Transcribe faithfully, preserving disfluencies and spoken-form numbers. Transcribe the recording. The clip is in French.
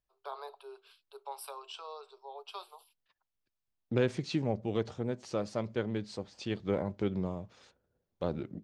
permettre de, de penser à autre chose, de voir autre chose, non? Ben effectivement, pour être honnête, ça, ça me permet de sortir de, un peu de ma, bah, de,